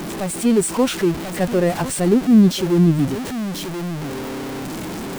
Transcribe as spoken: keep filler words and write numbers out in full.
В постели с кошкой, которая абсолютно ничего не видит.